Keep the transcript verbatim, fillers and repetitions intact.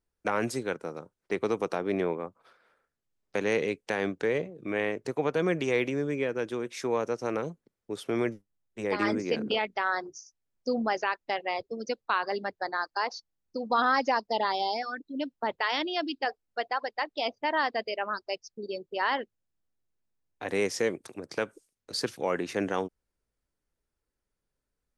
Dance ही करता था, तेरे को तो पता भी नहीं होगा। पहले एक टाइम पे, मैं तेरे को पता है मैं डीआईडी में भी गया था, जो एक शो आता था ना, उसमें मैं डीआईडी में भी डांस गया था। India dance. तू मजाक कर रहा है, तू मुझे पागल मत बना आकाश। तू वहां जाकर आया है और तूने बताया नहीं अभी तक। बता बता कैसा रहा था तेरा वहां का एक्सपीरियंस यार। अरे ऐसे मतलब सिर्फ ऑडिशन राउंड